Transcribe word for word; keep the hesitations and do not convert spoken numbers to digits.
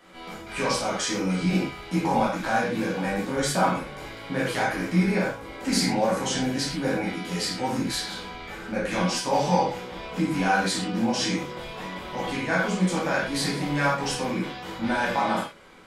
Ποιος θα αξιολογεί οι κομματικά επιλεγμένοι προϊστάμενοι? Με ποια κριτήρια? Τη συμμόρφωση με τις κυβερνητικές υποδείξεις. Με ποιον στόχο? Τη διάλυση του δημοσίου. Ο Κυριάκος Μητσοτάκης έχει μια αποστολή να επαναφέρει